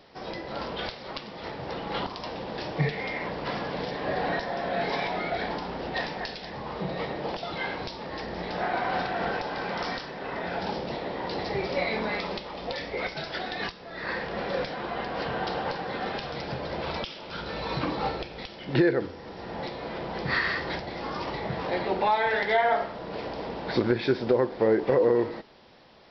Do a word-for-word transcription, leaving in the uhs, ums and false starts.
Get him. Hey, go buy her, get him. It's a vicious dog fight. Uh oh.